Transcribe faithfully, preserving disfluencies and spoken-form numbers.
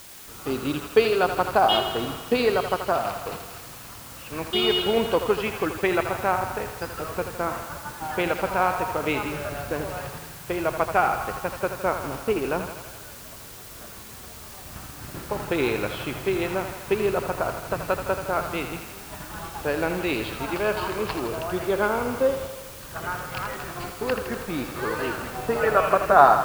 ed il pelapatate, il pelapatate. Sono qui appunto così col pelapatate, ta ta ta ta, pelapatate, qua vedi? Pelapatate, ta ta ta, una pela? Un po' pela, sì, pela, pelapatate, ta ta ta ta, vedi? Thailandese di diverse misure, più grande oppure più piccolo, vedi? Pelapatate.